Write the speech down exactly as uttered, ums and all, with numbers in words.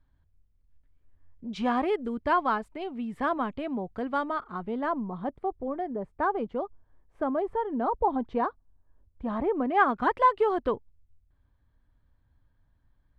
જ્યારે દૂતાવાસને વિઝા માટે મોકલવામાં આવેલા મહત્વપૂર્ણ દસ્તાવેજો સમયસર ન પહોંચ્યા ત્યારે મને આઘાત લાગ્યો હતો.